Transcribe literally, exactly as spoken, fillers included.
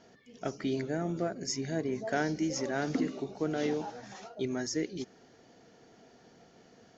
akwiye ingamba zihariye kandi zirambye kuko nayo imaze igihe